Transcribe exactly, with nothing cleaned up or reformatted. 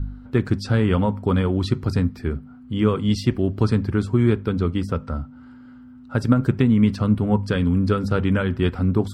그때 그 차의 영업권의 오십 퍼센트, 이어 이십오 퍼센트를 소유했던 적이 있었다. 하지만 그땐 이미 전 동업자인 운전사 리날디의 단독